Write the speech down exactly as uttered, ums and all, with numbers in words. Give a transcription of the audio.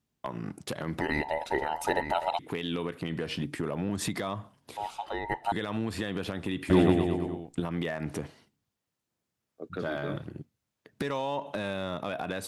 um, cioè è un po' quello perché mi piace di più la musica, più che la musica mi piace anche di più l'ambiente. Ho capito. Cioè, però eh, vabbè, adesso